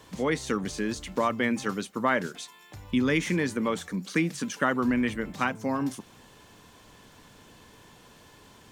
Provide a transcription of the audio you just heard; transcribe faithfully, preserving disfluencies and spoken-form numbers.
voice services to broadband service providers. Elation is the most complete subscriber management platform for